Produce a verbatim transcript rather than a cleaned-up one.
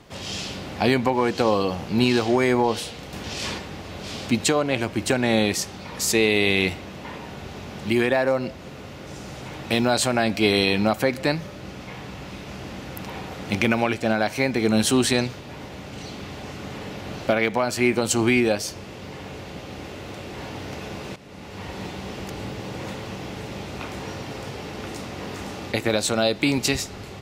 Hay un poco de todo, nidos, huevos, pichones. Los pichones se liberaron en una zona en que no afecten, en que no molesten a la gente, que no ensucien, para que puedan seguir con sus vidas. Esta es la zona de pinches.